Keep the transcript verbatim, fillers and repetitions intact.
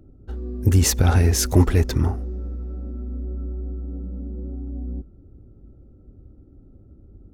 disparaissent complètement.